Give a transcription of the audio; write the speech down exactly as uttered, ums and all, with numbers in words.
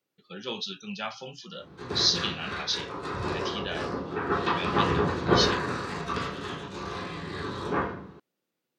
和肉质更加丰富的西里兰塔蟹来替代原本的一些。